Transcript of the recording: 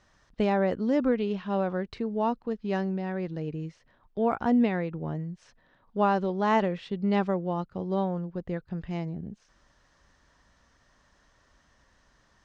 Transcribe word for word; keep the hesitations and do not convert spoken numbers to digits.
They are at liberty, however, to walk with young married ladies or unmarried ones, while the latter should never walk alone with their companions.